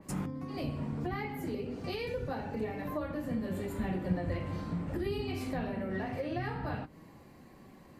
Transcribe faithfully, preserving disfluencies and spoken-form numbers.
ഫ്ലാക്സിൽ ഏത് പാർട്ടിലാണ് ഫോട്ടോസിന്തസിസ് നടക്കുന്നത്? ഗ്രീനിഷ് കളറുള്ള എല്ലാ പാർട്ടി